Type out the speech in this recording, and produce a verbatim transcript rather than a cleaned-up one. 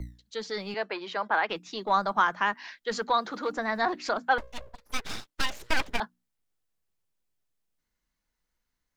就是一个北极熊把它给剃光的话，它就是光秃秃站在那的时候，它的